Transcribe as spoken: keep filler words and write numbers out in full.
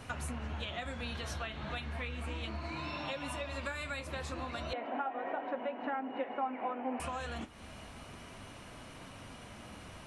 And yeah, everybody just went went crazy, and it was it was a very very special moment. Yeah, to have a, such a big championship on on home soil. And